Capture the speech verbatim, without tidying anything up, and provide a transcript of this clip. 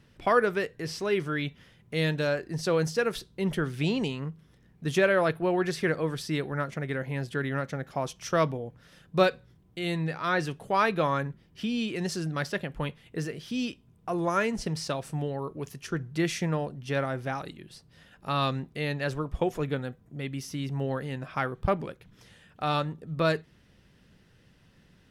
part of it is slavery. And, uh, and so instead of intervening, the Jedi are like, well, we're just here to oversee it. We're not trying to get our hands dirty. We're not trying to cause trouble. But in the eyes of Qui-Gon, he, and this is my second point, is that he aligns himself more with the traditional Jedi values. Um, and as we're hopefully going to maybe see more in the High Republic. Um, but